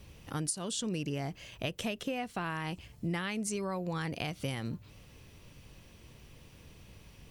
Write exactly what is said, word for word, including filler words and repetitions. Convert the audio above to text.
on social media at K K F I nine oh one F M.